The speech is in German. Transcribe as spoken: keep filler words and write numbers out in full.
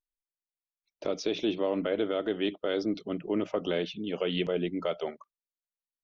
Tatsächlich waren beide Werke wegweisend und ohne Vergleich in ihrer jeweiligen Gattung.